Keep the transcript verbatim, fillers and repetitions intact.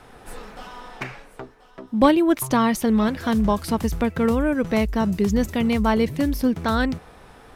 Bollywood star Salman Khan box office पर करोड़ों रुपए का बिजनेस करने वाले फिल्म सुल्तान